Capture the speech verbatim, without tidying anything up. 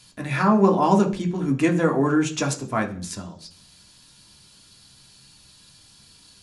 And how will all the people who give their orders justify themselves?